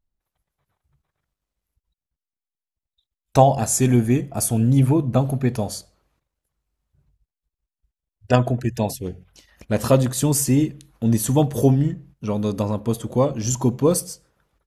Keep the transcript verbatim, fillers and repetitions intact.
Tend à s'élever à son niveau d'incompétence. D'incompétence, ouais. La traduction, c'est on est souvent promu, genre dans dans un poste ou quoi, jusqu'au poste.